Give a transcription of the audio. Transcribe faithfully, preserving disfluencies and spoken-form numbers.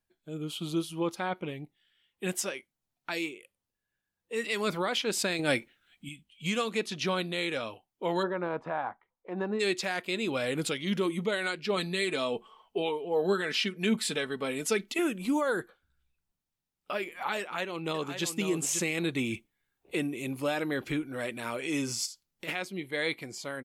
This is this is what's happening. And it's like, I, and, and with Russia saying like, you, you don't get to join NATO or we're going to attack. And then they attack anyway. And it's like, you don't, you better not join NATO or, or we're going to shoot nukes at everybody. It's like, dude, you are, I, I, I don't know. The, just don't the know. insanity just... in, in Vladimir Putin right now is, it has me very concerned.